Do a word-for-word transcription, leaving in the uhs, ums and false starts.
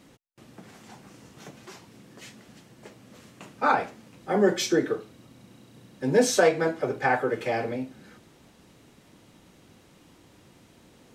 Hi, I'm Rick Streaker. In this segment of the Packard Academy,